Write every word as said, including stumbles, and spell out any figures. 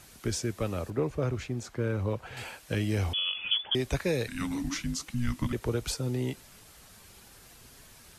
Pisy pana Rudolfa Hrušínského, jeho je také Jan Hrušínský je tady podepsaný